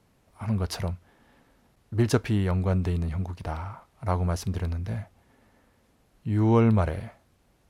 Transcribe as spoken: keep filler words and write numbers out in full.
하는 것처럼 밀접히 연관되어 있는 형국이다 라고 말씀드렸는데 유월 말에